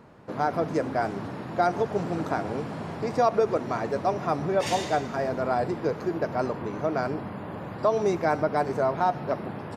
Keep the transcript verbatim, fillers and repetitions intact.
ภาคเท่าเทียมกันการควบคุมคุมขังที่ชอบด้วยกฎหมายจะต้องทำเพื่อป้องกันภัยอันตรายที่เกิดขึ้นจากการหลบหนีเท่านั้นต้องมีการประกันอิสรภาพกับ